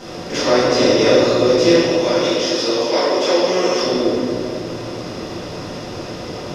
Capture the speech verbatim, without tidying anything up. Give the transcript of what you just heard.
船检验和监控管理职责划入交通运输部。